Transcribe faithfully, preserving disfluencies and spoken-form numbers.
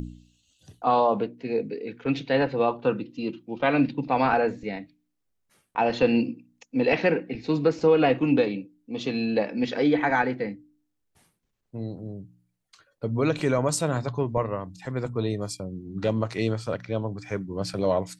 اه بت... ب- الكرانش بتاعتها بتبقى اكتر بكتير، وفعلا بتكون طعمها ألذ يعني. علشان من الاخر الصوص بس هو اللي هيكون باين، مش ال... مش اي حاجه عليه تاني. م-م. طب بقول لك ايه، لو مثلا هتاكل بره بتحب تاكل ايه مثلا؟ جنبك ايه مثلا اكل جنبك بتحبه مثلا لو على